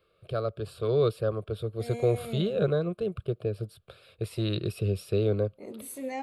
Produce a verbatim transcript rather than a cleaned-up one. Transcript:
aquela pessoa, se é uma pessoa que você confia, É, né, não tem por que ter essa dis esse esse receio, né. é, senão